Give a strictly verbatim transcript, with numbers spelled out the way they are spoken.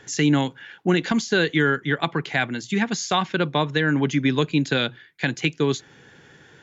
So, you know, when it comes to your your upper cabinets, do you have a soffit above there, and would you be looking to kind of take those